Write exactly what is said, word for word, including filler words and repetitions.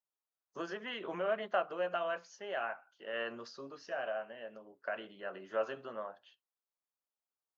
Inclusive, o meu orientador é da U F C A, que é no sul do Ceará, né, no Cariri ali, Juazeiro do Norte.